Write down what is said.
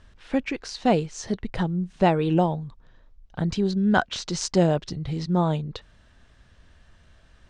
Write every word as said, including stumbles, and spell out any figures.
Frederick's face had become very long, and he was much disturbed in his mind.